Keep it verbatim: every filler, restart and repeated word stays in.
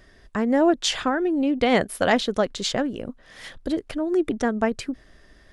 I know a charming new dance that I should like to show you, but it can only be done by two